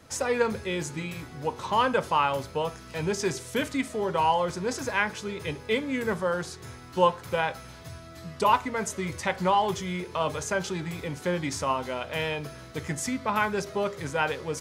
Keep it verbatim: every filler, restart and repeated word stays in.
Next item is the Wakanda Files book, and this is fifty-four dollars, and this is actually an in-universe book that documents the technology of essentially the Infinity Saga. And the conceit behind this book is that it was